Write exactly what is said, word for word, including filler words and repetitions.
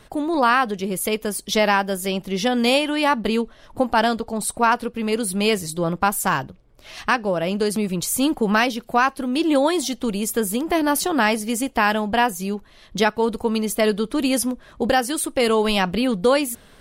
acumulado de receitas geradas entre janeiro e abril, comparando com os quatro primeiros meses do ano passado. Agora, em dois mil e vinte e cinco, mais de quatro milhões de turistas internacionais visitaram o Brasil. De acordo com o Ministério do Turismo, o Brasil superou em abril dois